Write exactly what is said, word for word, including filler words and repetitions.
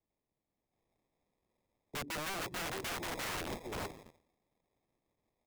И